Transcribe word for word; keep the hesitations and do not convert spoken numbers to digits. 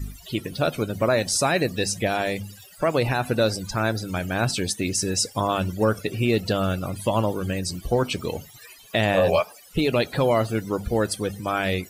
keep in touch with him, but I had cited this guy probably half a dozen times in my master's thesis on work that he had done on faunal remains in Portugal. And oh, wow. he had like co-authored reports with my